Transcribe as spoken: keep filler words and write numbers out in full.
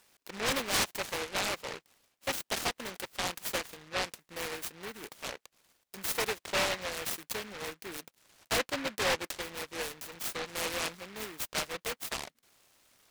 The morning after her arrival, Hester, happening to find herself in want of Mary's immediate help, instead of calling her as she generally did, opened the door between their rooms and saw Mary on her knees by her bedside.